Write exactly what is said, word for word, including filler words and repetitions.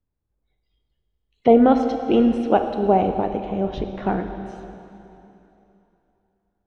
They must have been swept away by the chaotic currents.